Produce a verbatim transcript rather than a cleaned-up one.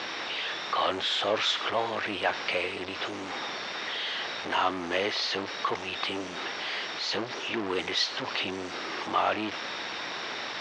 consors gloria celitum, nam me succumitim, sub juvenis tucim marit